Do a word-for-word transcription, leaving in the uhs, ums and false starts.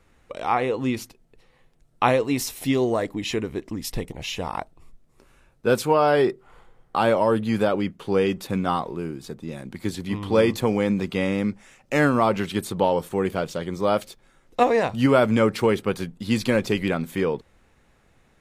I at least I at least feel like we should have at least taken a shot. That's why I argue that we played to not lose at the end, because if you mm-hmm. play to win the game, Aaron Rodgers gets the ball with forty-five seconds left. Oh yeah. You have no choice but to he's going to take you down the field.